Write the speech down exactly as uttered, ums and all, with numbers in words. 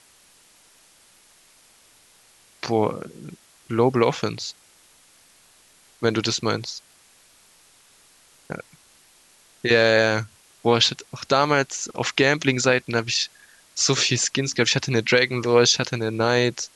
Boah, Global Offense, wenn du das meinst. Ja, ja, ja. Ja. Boah, ich hatte auch damals auf Gambling-Seiten habe ich so viel Skins gehabt. Ich hatte eine Dragon Lore, ich hatte eine Knight.